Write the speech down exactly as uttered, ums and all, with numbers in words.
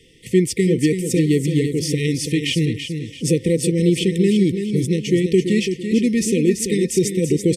Finského vědce jeví jako science fiction. Zatracovaný však není, naznačuje totiž, kudy by se lidská cesta do kosmosu